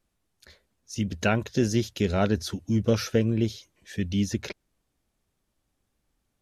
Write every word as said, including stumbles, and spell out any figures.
Sie bedankte sich geradezu überschwänglich für diese Kleinigkeit.